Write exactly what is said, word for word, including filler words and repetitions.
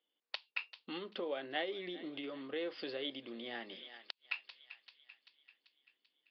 Mto wa Naili ndio mrefu zaidi duniani.